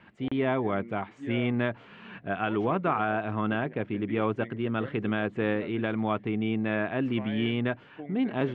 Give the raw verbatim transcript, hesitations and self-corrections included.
وتحسين الوضع هناك في ليبيا وتقديم الخدمات إلى المواطنين الليبيين من أجل